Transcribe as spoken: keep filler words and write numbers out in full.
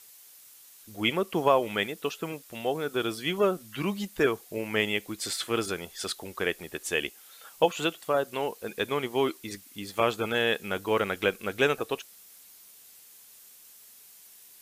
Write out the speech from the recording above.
го има това умение, то ще му помогне да развива другите умения, които са свързани с конкретните цели. Общо взето това е едно, едно ниво из, изваждане нагоре на, глед, на гледната точка